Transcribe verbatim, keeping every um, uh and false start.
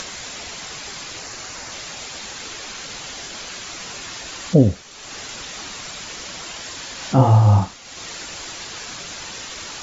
おう。ああ。